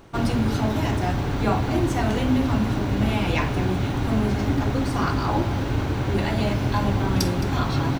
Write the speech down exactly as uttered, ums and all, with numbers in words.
ความจริงเขาแค่อาจจะหยอกเล่นแซวเล่นด้วยความที่เขาเป็นแม่อยากจะมีคอนเวอร์เซชั่นกับลูกสาวหรืออะไรอะไรประมาณนี้หรือเปล่าคะ